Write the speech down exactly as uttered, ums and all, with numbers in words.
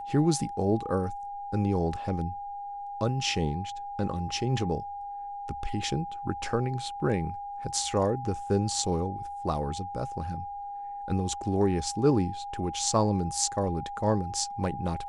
Here was the old earth and the old heaven, unchanged and unchangeable. The patient, returning spring had starred the thin soil with flowers of Bethlehem, and those glorious lilies to which Solomon's scarlet garments might not